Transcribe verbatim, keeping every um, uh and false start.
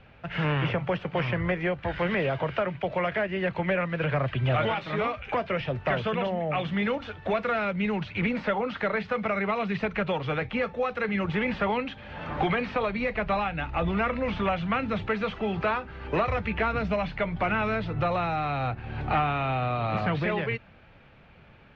Mm. Y se han puesto pues en medio, pues, pues mira, a cortar un poco la calle y a comer almendres garrapinyades. Quatre, no? Quatre exaltats. Que són els, no... els minuts, quatre minuts i vint segons que resten per arribar a les disset catorze. D'aquí a quatre minuts i vint segons comença la via catalana a donar-nos les mans després d'escoltar les repicades de les campanades de la uh, Seu Vella.